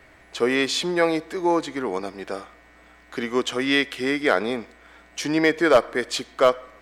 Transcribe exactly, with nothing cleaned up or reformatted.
저희의 심령이 뜨거워지기를 원합니다. 그리고 저희의 계획이 아닌 주님의 뜻 앞에 즉각